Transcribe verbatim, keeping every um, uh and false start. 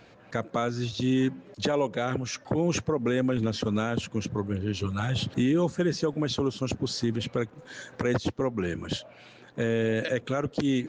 capazes de dialogarmos com os problemas nacionais, com os problemas regionais e oferecer algumas soluções possíveis para, para esses problemas. É, é claro que